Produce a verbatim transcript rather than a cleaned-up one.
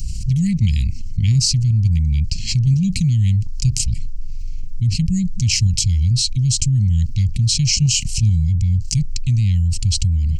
The great man, massive and benignant, had been looking at him thoughtfully. When he broke the short silence, it was to remark that concessions flew about thick in the air of Costaguana.